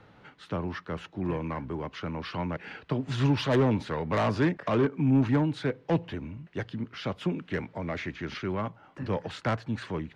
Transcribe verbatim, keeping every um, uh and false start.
Staruszka skulona była przenoszona. To wzruszające obrazy, ale mówiące o tym, jakim szacunkiem ona się cieszyła do ostatnich swoich